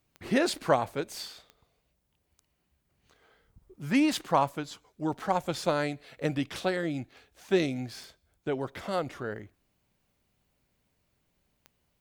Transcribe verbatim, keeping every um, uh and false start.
his prophets, these prophets were prophesying and declaring things that were contrary